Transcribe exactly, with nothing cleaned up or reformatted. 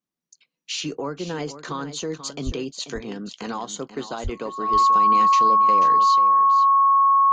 She organized concerts and dates for him and also presided over his financial affairs.